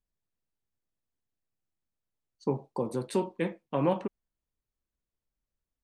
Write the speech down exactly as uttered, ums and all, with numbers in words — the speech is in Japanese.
そっか、じゃあちょっと、え、アマプ